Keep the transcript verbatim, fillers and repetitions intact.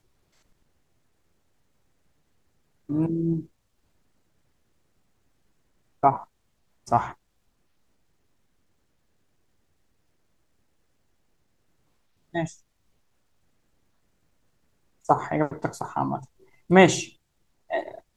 مم، صح. صح. ماشي. صح، اجابتك صح عامة. ماشي.